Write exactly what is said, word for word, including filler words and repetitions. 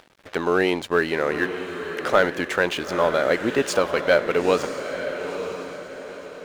the Marines where, you know, you're climbing through trenches and all that. Like, we did stuff like that, but it wasn't